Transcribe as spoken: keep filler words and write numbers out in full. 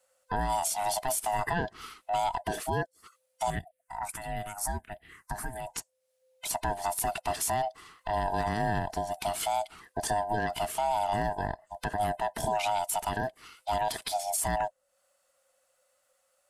Euh, je sais pas si t'es d'accord, mais parfois, euh, je te donne un exemple, parfois vous êtes, je sais pas, vous êtes cinq personnes, euh, voilà, dans un café, vous train de boire un café, voilà, voilà, on peut parler un peu projet, et cetera. Il y a l'autre qui dit ça, là.